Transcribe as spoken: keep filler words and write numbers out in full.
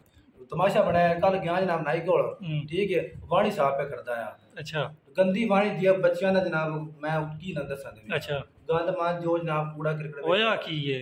तमाशा बनाया कल गया जनाब नाई कोल ठीक है वाणी साहब पे करता है अच्छा गंदी वाणी दिया बच्चियां ने जनाब मैं की ना दसा दे अच्छा गंद मान जो जनाब कूड़ा करकट होया की है